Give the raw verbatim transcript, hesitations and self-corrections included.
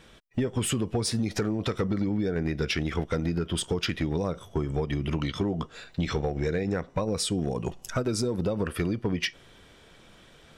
Iako su do posljednjih trenutaka bili uvjereni da će njihov kandidat uskočiti u vlak koji vodi u drugi krug, njihova uvjerenja pala su u vodu. ha de zeov Davor Filipović